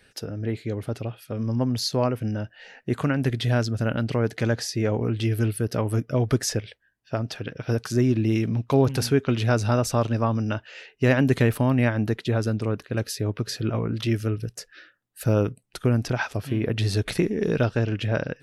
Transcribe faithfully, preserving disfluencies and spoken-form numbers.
أمريكي قبل فترة، فمن ضمن السوالف إنه يكون عندك جهاز مثلا أندرويد جالاكسي أو ال جي فيلفت أو أو بيكسل، فهمت؟ فذاك زي اللي من قوة تسويق الجهاز هذا صار نظام إنه يا عندك آيفون يا عندك جهاز أندرويد جالاكسي أو بيكسل أو ال جي فيلفت، فتكون أنت لحظة في أجهزة كثيرة غير الجهاز